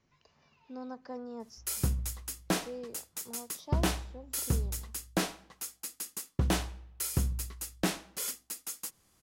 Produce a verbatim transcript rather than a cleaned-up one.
Ну, наконец-то. Ты молчал все время.